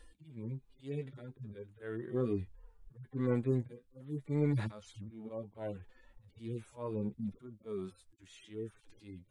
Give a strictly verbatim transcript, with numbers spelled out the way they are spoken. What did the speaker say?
Eating, he had gone to bed very early, recommending that everything in the house should be well guarded, and he had fallen into a doze through sheer fatigue.